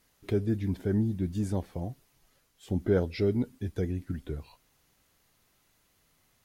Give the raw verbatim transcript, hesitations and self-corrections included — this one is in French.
Cadet d'une famille de dix enfants, son père John est agriculteur.